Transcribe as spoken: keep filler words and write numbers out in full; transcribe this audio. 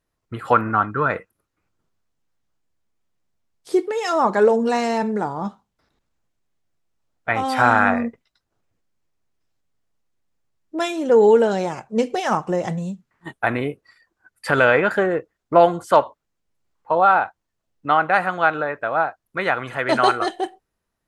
มีคนนอนด้วยคิดไม่ออกกับโรงแรมเหรอไม่เใช่ออไม่รู้เลยอ่ะนึกไม่ออกเลยอันนี้อันนี้เฉลยก็คือโรงศพเพราะว่านอนได้ทั้งวันเลยแต่ว่าไม่อยากมีใครไปนอนหรอก